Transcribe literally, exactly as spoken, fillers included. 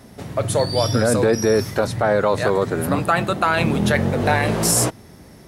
absorb water. Yeah, so they, they transpire also yeah, water. From no? time to time, we check the tanks.